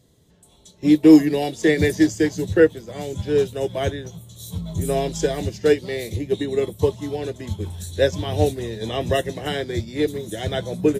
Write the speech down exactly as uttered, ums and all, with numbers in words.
He do, you know what I'm saying? That's his sexual preference. I don't judge nobody. You know what I'm saying? I'm a straight man. He could be whatever the fuck he want to be, but that's my homie, and I'm rocking behind that. You hear me? Y'all not gonna bully